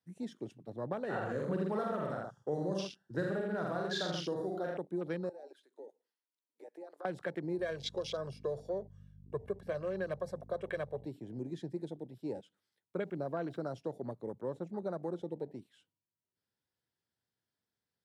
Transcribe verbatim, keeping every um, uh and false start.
Εκεί σηκώνει τα μπάλα. Έχουμε δει πολλά πράγματα. Όμως δεν πρέπει να βάλεις σαν στόχο κάτι το οποίο δεν είναι ρεαλιστικό. Γιατί αν βάλεις κάτι μη ρεαλιστικό σαν στόχο, το πιο πιθανό είναι να πας από κάτω και να αποτύχεις. Δημιουργεί συνθήκες αποτυχίας. Πρέπει να βάλεις ένα στόχο μακροπρόθεσμο για να μπορέσεις να το πετύχεις.